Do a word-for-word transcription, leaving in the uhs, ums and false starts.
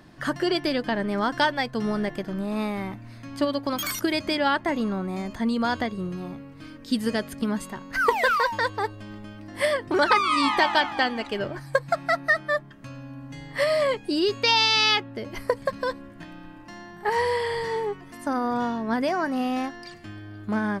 隠れてるからね、わかんないと思うんだけどね。ちょうどこの隠れてるあたりのね、谷間あたりにね、傷がつきました。マジ痛かったんだけど。痛ーって。そう、まあでもね、まあ